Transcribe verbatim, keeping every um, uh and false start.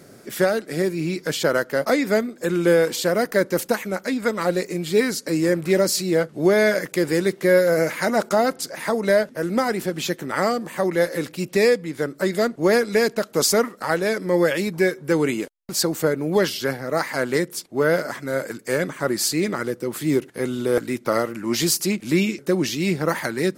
فعل هذه الشراكة. أيضا الشراكة تفتحنا أيضا على إنجاز أيام دراسية وكذلك حلقات حول المعرفة بشكل عام، حول الكتاب إذن أيضا، ولا تقتصر على مواعيد دورية. سوف نوجه رحلات وإحنا الآن حريصين على توفير الإطار اللوجستي لتوجيه رحلات